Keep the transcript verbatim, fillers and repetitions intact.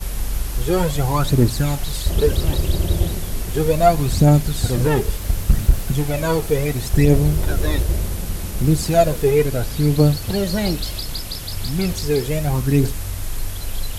Jorge Rocha dos Santos, presente. Juvenal dos Santos, presente. Juvenal Ferreira Estevam, presente. Luciano Ferreira da Silva, presente. Milton Eugênio Rodrigues,